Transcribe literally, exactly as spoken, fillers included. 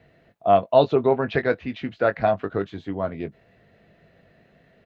Uh, also, go over and check out teach hoops dot com for coaches who want to get